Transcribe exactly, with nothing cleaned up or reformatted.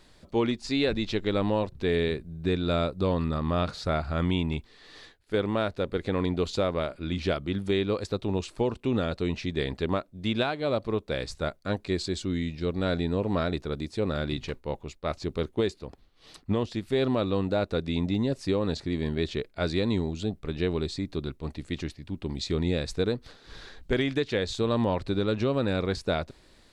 Polizia dice che la morte della donna Mahsa Amini, fermata perché non indossava l'hijab, il velo, è stato uno sfortunato incidente, ma dilaga la protesta, anche se sui giornali normali, tradizionali, c'è poco spazio per questo. Non si ferma l'ondata di indignazione, scrive invece Asia News, il pregevole sito del Pontificio Istituto Missioni Estere, per il decesso, la morte della giovane arrestata